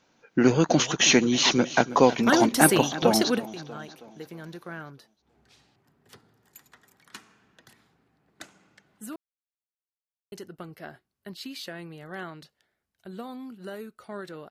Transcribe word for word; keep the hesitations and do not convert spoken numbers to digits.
Le reconstructionnisme accorde une grande importance. At the bunker, and she's showing me around a long, low corridor